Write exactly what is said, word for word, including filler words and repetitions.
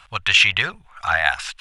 "What does she do?" I asked.